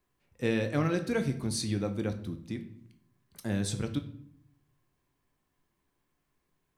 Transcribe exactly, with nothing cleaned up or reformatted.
Eh, è una lettura che consiglio davvero a tutti, eh, soprattutto